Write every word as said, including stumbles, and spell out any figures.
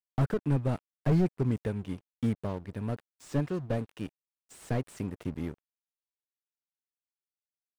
ꯑꯀꯛꯅꯕ ꯑꯌꯦꯛꯄ ꯃꯤꯇꯝꯒꯤ E ꯄꯥꯎꯒꯤꯗꯃꯛ central ꯕꯦꯡꯛꯀꯤ ꯁꯥꯏꯠꯁꯤꯡꯗ ꯊꯤꯕꯤꯌꯨ꯫